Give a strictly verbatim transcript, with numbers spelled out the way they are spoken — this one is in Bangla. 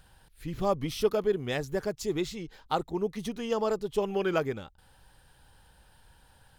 ফিফা বিশ্বকাপের ম্যাচ দেখার চেয়ে বেশি আর কোনও কিছুতেই আমার এত চনমনে লাগে না।